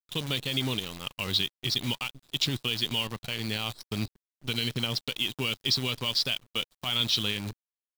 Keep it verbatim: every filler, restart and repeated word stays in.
club make any money on that, or is it is it more, truthfully is it more of a pain in the arse than than anything else? But it's worth it's a worthwhile step, but financially and